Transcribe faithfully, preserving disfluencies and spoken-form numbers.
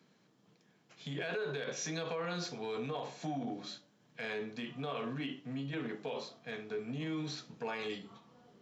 He added that Singaporeans were not fools and did not read media reports and the news blindly.